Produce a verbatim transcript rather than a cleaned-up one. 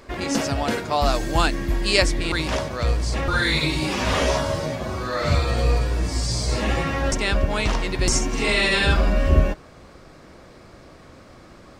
pieces I wanted to call out. One, E S P N free throws. Free throws. Standpoint, individual stem.